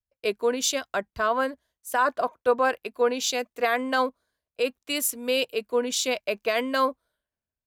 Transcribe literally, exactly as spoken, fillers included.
एकुणीशें अठ्ठावन, सात ऑक्टोबर एकुणीशें त्र्याण्णव, एकतीस मे एकुणीशें एक्याण्णव,